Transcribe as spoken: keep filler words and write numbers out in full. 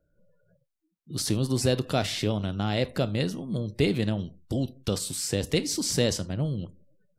Os filmes do Zé do Caixão, né? Na época mesmo não teve, né, um puta sucesso. Teve sucesso, mas não,